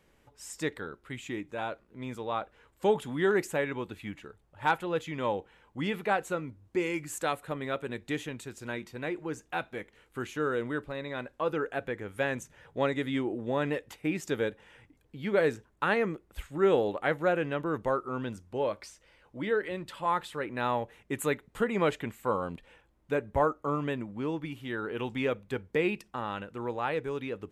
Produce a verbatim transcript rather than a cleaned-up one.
sticker. Appreciate that. It means a lot. Folks, we're excited about the future. I have to let you know, we've got some big stuff coming up in addition to tonight. Tonight was epic for sure, and we're planning on other epic events. Want to give you one taste of it. You guys, I am thrilled. I've read a number of Bart Ehrman's books. We are in talks right now. It's like pretty much confirmed that Bart Ehrman will be here. It'll be a debate on the reliability of the